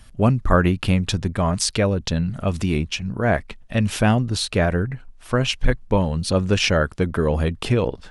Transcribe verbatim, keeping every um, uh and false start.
One party came to the gaunt skeleton of the ancient wreck and found the scattered, fresh-picked bones of the shark the girl had killed.